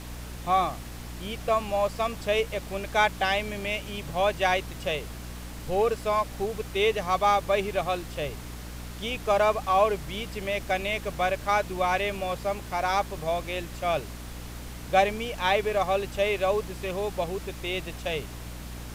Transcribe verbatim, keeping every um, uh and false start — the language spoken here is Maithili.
हँ, ई तऽ मौसम छै एखुनका टाइममे ई भऽ जाइत छै, भोरसँ खूब तेज हवा बहि रहल छै, की करब आओर बीचमे कनेक बरखा दुआरे मौसम खराप भऽ गेल छल, गर्मी आबि रहल छै रौद सेहो बहुत तेज छै।